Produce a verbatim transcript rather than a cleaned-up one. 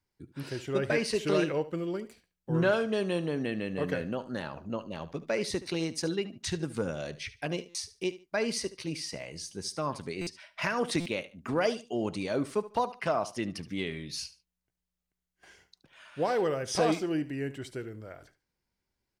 Okay, should but I basically hit, should I open the link? Or... No, no, no, no, no, no, no, okay. no, not now, not now. But basically, it's a link to The Verge, and it's it basically says the start of it is how to get great audio for podcast interviews. Why would I possibly so, be interested in that?